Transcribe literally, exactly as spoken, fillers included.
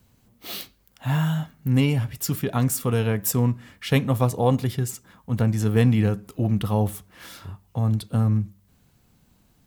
Ja, nee, habe ich zu viel Angst vor der Reaktion. Schenk noch was Ordentliches und dann diese Wendy da oben drauf. Und ähm,